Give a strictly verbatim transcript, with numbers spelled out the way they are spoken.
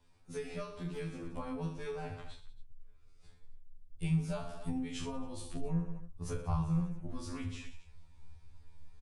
They held together by what they lacked. In that in which one was poor, the other was rich.